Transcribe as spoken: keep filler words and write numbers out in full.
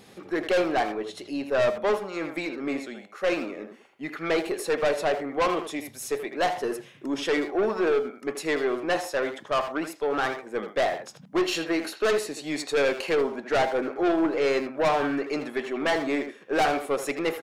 the game language to either Bosnian, Vietnamese or Ukrainian, you can make it so by typing one or two specific letters, it will show you all the materials necessary to craft respawn anchors and beds, which are the explosives used to kill the dragon, all in one individual menu, allowing for significant